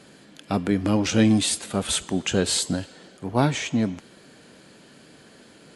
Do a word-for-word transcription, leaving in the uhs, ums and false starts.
aby małżeństwa współczesne właśnie